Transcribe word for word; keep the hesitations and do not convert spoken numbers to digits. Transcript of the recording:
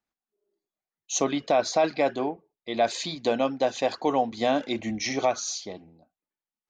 Solita Salgado est la fille d'un homme d'affaires colombien et d'une jurassienne.